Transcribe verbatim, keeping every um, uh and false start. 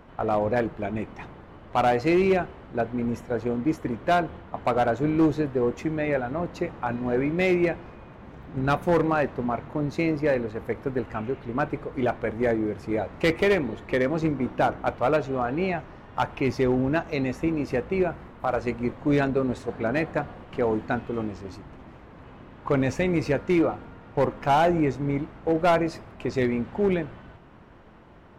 a la hora del planeta. Para ese día, la administración distrital apagará sus luces de ocho y media de la noche a nueve y media, una forma de tomar conciencia de los efectos del cambio climático y la pérdida de biodiversidad. ¿Qué queremos? Queremos invitar a toda la ciudadanía a que se una en esta iniciativa para seguir cuidando nuestro planeta que hoy tanto lo necesita. Con esta iniciativa, por cada diez mil hogares que se vinculen,